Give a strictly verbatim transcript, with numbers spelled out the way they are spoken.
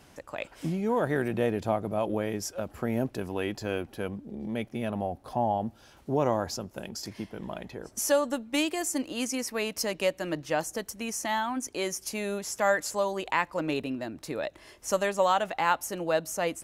You are here today to talk about ways uh, preemptively to, to make the animal calm. What are some things to keep in mind here? So the biggest and easiest way to get them adjusted to these sounds is to start slowly acclimating them to it. So there's a lot of apps and websites